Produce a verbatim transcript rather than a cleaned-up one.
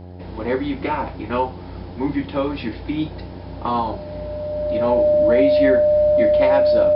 whatever you got, you know, move your toes, your feet, um, you know, raise your, your calves up.